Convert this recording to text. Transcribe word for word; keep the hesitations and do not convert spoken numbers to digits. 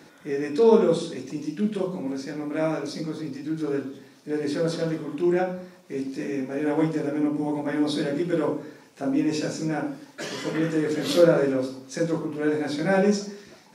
eh, de todos los este, institutos, como recién nombraba, de los cinco institutos del, de la Dirección Nacional de Cultura. Este, Mariana Hueiter también no pudo acompañarnos hoy aquí, pero también ella es una ferviente defensora de los centros culturales nacionales.